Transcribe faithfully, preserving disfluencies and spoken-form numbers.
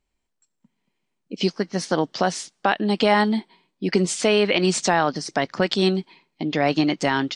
If you click this little plus button again, you can save any style just by clicking and dragging it down